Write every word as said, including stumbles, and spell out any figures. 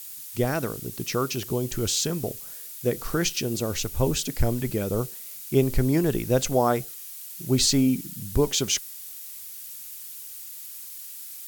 gather, that the church is going to assemble, that Christians are supposed to come together in community. That's why we see books of